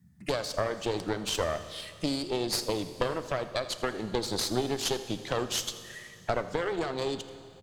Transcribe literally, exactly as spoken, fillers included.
Yes, R J Grimshaw. He is a bona fide expert in business leadership. He coached at a very young age